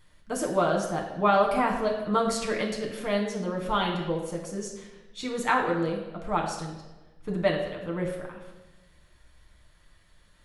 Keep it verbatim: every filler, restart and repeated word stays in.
Thus it was that, while a Catholic amongst her intimate friends and the refined of both sexes, she was outwardly a Protestant, for the benefit of the riffraff.